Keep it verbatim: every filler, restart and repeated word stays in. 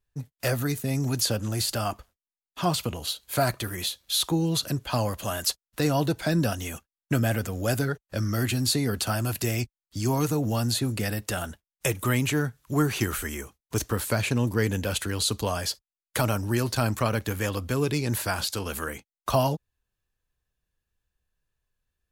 everything would suddenly stop. Hospitals, factories, schools, and power plants, they all depend on you. No matter the weather, emergency, or time of day, you're the ones who get it done. At Grainger, we're here for you with professional-grade industrial supplies. Count on real-time product availability and fast delivery. Call